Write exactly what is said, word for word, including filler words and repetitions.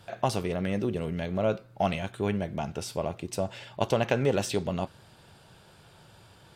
az a véleményed ugyanúgy megmarad, anélkül, hogy megbántasz valakit. Szóval attól neked miért lesz jobban nap?